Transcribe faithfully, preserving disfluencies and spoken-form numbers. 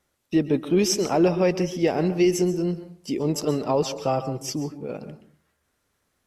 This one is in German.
Wir begrüßen alle heute hier Anwesenden, die unseren Aussprachen zuhören.